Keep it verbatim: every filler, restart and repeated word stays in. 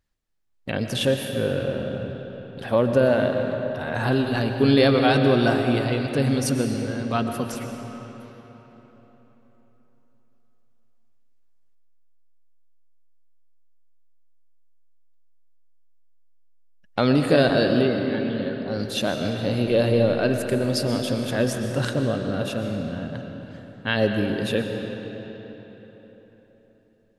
يعني انت شايف آه، الحوار ده هل هيكون ليه ابعاد ولا هي هينتهي مثلا بعد فترة؟ امريكا ليه يعني؟ انا مش عارف، هي هي قالت كده مثلا عشان مش عايز تتدخل ولا عشان آه، عادي شايف؟